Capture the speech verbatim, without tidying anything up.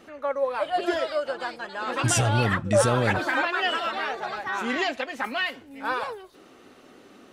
거로가. 잠깐만. 잠깐만. 잠깐만. 시리얼 잠깐만.